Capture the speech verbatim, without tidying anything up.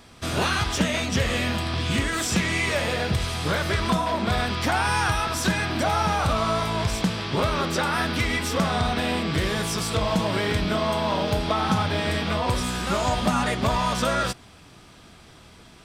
I'm changing, you see it. Every moment comes and goes. Well, time keeps running. It's a story nobody knows. Nobody pauses.